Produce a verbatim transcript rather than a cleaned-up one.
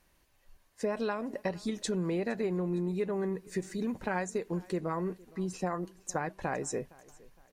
Ferland erhielt schon mehrere Nominierungen für Filmpreise und gewann bislang zwei Preise.